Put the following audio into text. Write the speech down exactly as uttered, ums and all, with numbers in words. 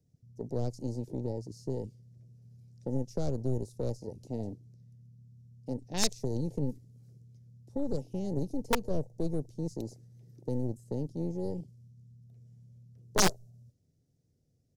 The block's easy for you guys to see. So I'm going to try to do it as fast as I can. And actually, you can pull the handle. You can take off bigger pieces than you would think usually. But